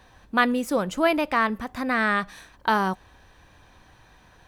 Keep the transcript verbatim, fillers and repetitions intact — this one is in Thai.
มันมีส่วนช่วยในการพัฒนาเอ่อ